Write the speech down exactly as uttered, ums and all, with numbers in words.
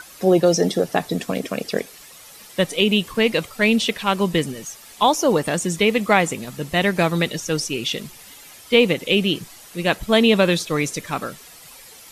fully goes into effect in twenty twenty-three. That's A D Quigg of Crain's Chicago Business. Also with us is David Greising of the Better Government Association. David, A D, we got plenty of other stories to cover.